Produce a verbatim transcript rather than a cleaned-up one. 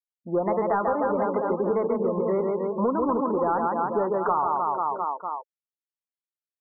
எனது தவறு எனக்கு தெரிகிறது என்று முணுமுணுக்கிறான் ஜெய்கா.